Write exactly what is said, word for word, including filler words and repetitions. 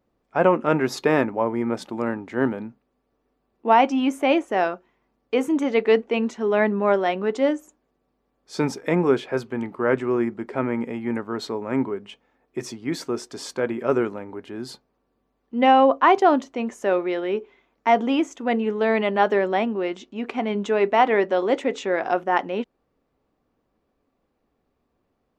I don't understand why we must learn German. Why do you say so? Isn't it a good thing to learn more languages? Since English has been gradually becoming a universal language, it's useless to study other languages. No, I don't think so, really. At least when you learn another language, you can enjoy better the literature of that nation.